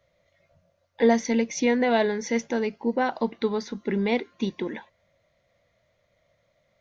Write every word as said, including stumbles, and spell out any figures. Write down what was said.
La selección de baloncesto de Cuba obtuvo su primer título.